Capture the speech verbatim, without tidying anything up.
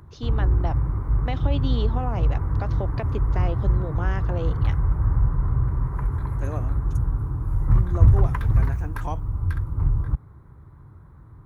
ที่มันแบบไม่ค่อยดีเท่าไหร่แบบกระทบกับจิตใจคนหมู่มากอะไรอย่างเงี้ยแต่ก็แบบว่าเราก็หวังเหมือนกันนะทั้งท็อป